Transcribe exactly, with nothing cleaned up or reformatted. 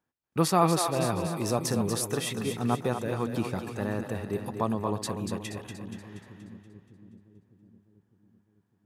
Dosáhl svého i za cenu roztržky a napjatého ticha, které tehdy opanovalo celý večer.